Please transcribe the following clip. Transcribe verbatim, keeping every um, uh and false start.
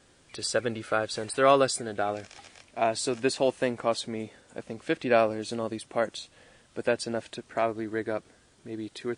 to seventy-five cents. They're all less than a dollar. Uh, so this whole thing cost me, I think, fifty dollars in all these parts. But that's enough to probably rig up maybe two or